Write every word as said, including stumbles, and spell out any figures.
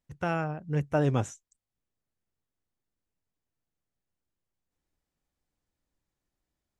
está, no está de más.